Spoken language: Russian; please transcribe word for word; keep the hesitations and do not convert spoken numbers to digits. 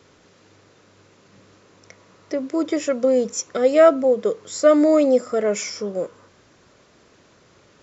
ты будешь быть а я буду самой нехорошо